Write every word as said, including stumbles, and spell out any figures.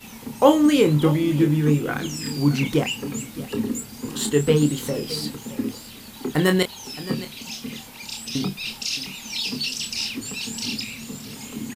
Only in W W E, right, would you get just a baby face. And then they... And then they